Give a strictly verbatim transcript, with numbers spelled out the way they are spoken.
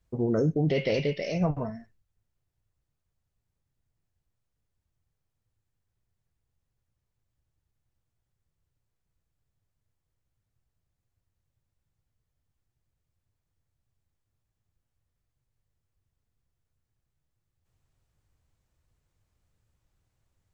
phụ nữ cũng trẻ trẻ trẻ trẻ không mà.